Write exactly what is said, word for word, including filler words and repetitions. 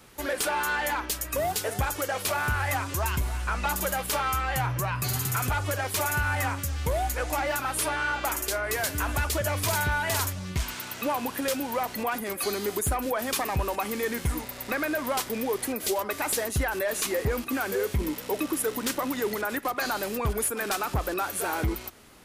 Messiah is back with the fire. I'm back with the fire. I'm back with the fire. The choir masaba. I'm back with the fire. Mo amukle rap mo ahemfo no me busa mo ahemfa na mo no mahene ni dru na me ne rap mo otumfo me ka senhye a na ehye empuna na epunu okukuseku nipa ho yehu na nipa be na ne ho ehu sene na nakwa be na zanu